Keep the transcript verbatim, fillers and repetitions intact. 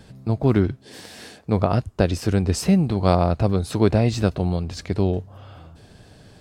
残るのがあったりするんで、鮮度が多分すごい大事だと思うんですけど、